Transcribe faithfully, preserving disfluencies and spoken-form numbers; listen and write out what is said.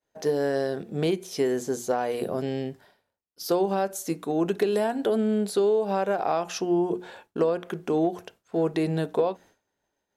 de Mädchen sei. Und so hat's die Gode gelernt und so hat er auch schon Leute gedocht, wo denen gar